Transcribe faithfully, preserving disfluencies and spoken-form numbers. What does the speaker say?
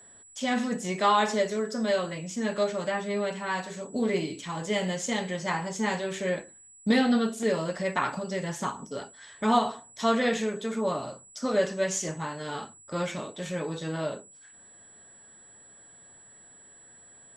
天赋极高，而且就是这么有灵性的歌手，但是因为他就是物理条件的限制下，他现在就是没有那么自由的可以把控自己的嗓子。然后陶喆也是，就是我特别特别喜欢的歌手，就是我觉得